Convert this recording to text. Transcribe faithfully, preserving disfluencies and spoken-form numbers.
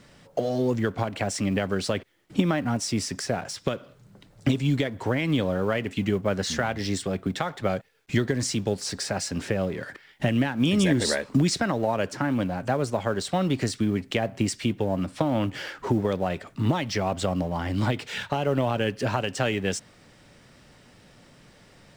all of your podcasting endeavors, like you might not see success. But if you get granular, right, if you do it by the strategies like we talked about, you're going to see both success and failure. And Matt, me and exactly you, right. we spent a lot of time with that. That was the hardest one because we would get these people on the phone who were like, my job's on the line. Like, I don't know how to, how to tell you this.